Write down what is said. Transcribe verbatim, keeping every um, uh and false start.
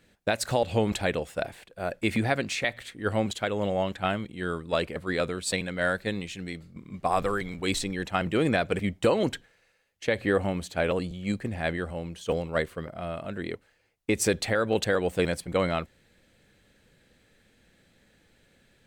That's called home title theft. Uh, if you haven't checked your home's title in a long time, you're like every other sane American. You shouldn't be bothering wasting your time doing that. But if you don't check your home's title, you can have your home stolen right from uh, under you. It's a terrible, terrible thing that's been going on.